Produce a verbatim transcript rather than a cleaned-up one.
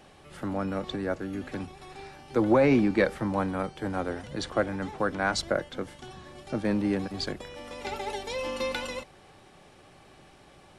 From one note to the other, you can, the way you get from one note to another is quite an important aspect of, of Indian music.